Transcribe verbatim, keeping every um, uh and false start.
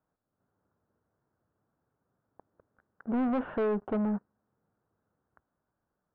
Лиза Шейкина.